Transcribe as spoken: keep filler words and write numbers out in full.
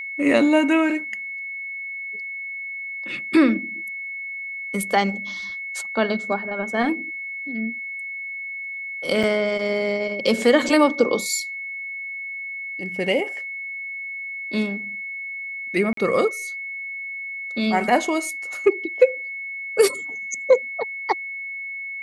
يلا دورك. استني، افكر لك في واحدة مثلا. مم. آه، الفراخ ليه ما بترقص؟ الفراخ مم. ليه ما بترقص؟ ما مم. عندهاش وسط.